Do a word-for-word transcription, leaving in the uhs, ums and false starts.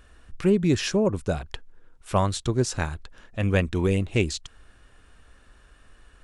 Pray be assured of that. Franz took his hat and went away in haste.